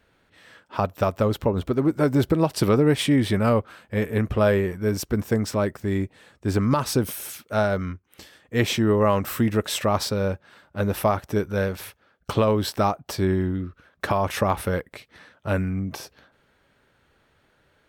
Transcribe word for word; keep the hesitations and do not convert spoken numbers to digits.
had had those problems. But there, there's been lots of other issues, you know, in, in play. There's been things like the there's a massive um, issue around Friedrichstrasse and the fact that they've closed that to car traffic, and